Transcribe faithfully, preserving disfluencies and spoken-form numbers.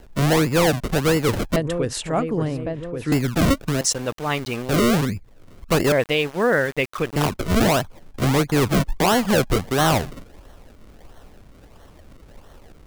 My God, Pareto spent with struggling through the darkness and the blinding light. But where they were, they could not pour, and they gave a fly help of loud.